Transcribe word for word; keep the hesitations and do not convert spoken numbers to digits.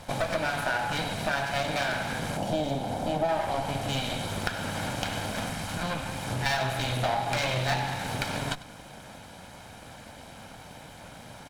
ผมก็จะมาสาธิตการใช้งานคีย์ Evo โอ ที ที รุ่น แอล สี่สิบสอง เอ และ